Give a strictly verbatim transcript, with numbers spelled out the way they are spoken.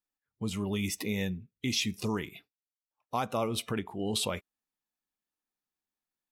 was released in issue three. I thought it was pretty cool, so I